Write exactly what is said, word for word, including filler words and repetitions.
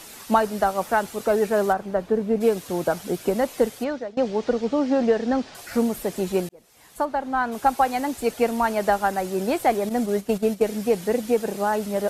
Майдындағы Франкфурт әуежайларында дүрбелең туды. Өйткені тіркеу және отырғызу жүйелерінің жұмысы тежелген. Салдарынан компанияның тек Германияда ғана емес, әлемнің өзге елдерінде бірде-бір лайнері